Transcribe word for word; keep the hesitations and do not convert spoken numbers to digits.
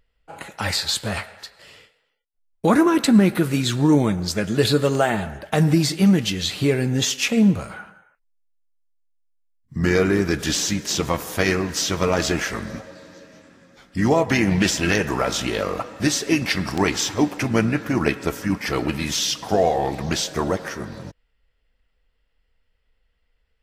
I suspect. What am I to make of these ruins that litter the land, and these images here in this chamber? Merely the deceits of a failed civilization. You are being misled, Raziel. This ancient race hoped to manipulate the future with these scrawled misdirections.